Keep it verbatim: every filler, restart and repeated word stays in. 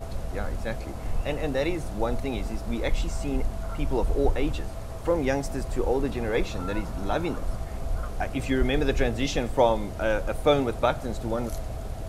Yeah, exactly. And and that is one thing is, is we actually seen people of all ages, from youngsters to older generation, that is loving this. Uh, if you remember the transition from a, a phone with buttons to one with